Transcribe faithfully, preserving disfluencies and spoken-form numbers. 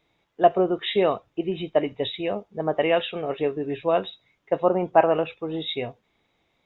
la producció i digitalització de materials sonors i audiovisuals que formin part de l'exposició.